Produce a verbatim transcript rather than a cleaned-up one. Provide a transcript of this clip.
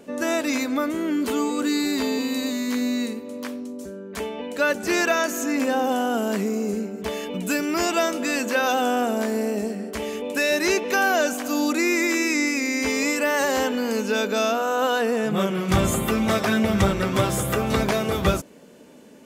तेरी मंजूरी कजरा सियाही दिन रंग जाए, तेरी कस्तूरी रैन जगाए। मन मस्त मगन मन मस्त मगन बस